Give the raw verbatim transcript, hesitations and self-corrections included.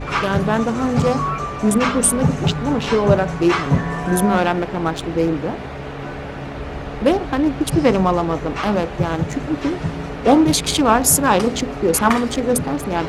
Yani, ben daha önce yüzme kursuna gitmiştim ama şey olarak değil, hani, yüzme öğrenmek amaçlı değildi. Ve, hani, hiçbir verim alamadım. Evet, yani, çünkü on beş kişi var sırayla çık diyor. Sen bana bir şey göstersene, yani,